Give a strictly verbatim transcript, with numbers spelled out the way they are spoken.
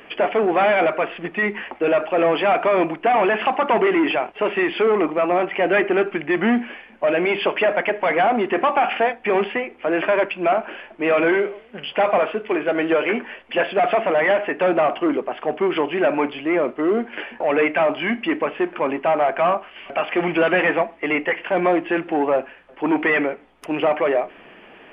Tout à fait ouvert à la possibilité de la prolonger encore un bout de temps. On ne laissera pas tomber les gens. Ça, c'est sûr. Le gouvernement du Canada était là depuis le début. On a mis sur pied un paquet de programmes. Il n'était pas parfait, puis on le sait. Il fallait le faire rapidement. Mais on a eu du temps par la suite pour les améliorer. Puis la subvention salariale, c'est un d'entre eux, là, parce qu'on peut aujourd'hui la moduler un peu. On l'a étendue, puis il est possible qu'on l'étende encore. Parce que vous avez raison. Elle est extrêmement utile pour, pour nos P M E, pour nos employeurs.